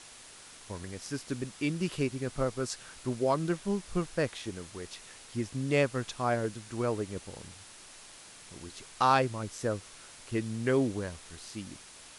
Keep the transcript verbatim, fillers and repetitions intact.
forming a system and indicating a purpose, the wonderful perfection of which he is never tired of dwelling upon, but which I myself can nowhere perceive.